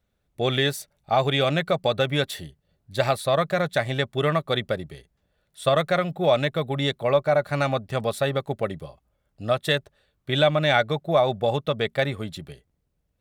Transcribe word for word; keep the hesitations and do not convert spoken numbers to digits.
Police ଆହୁରି ଅନେକ ପଦବୀ ଅଛି ଯାହା ସରକାର ଚାହିଁଲେ ପୂରଣ କରିପାରିବେ । ସରକାରଙ୍କୁ ଅନେକଗୁଡ଼ିଏ କଳକାରଖାନା ମଧ୍ୟ ବସାଇବାକୁ ପଡ଼ିବ, ନଚେତ୍ ପିଲାମାନେ ଆଗକୁ ଆଉ ବହୁତ ବେକାରୀ ହୋଇଯିବେ ।